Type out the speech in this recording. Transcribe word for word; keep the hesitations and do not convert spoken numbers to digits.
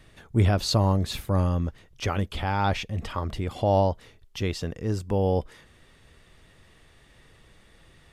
We have songs from Johnny Cash and Tom T. Hall, Jason Isbell,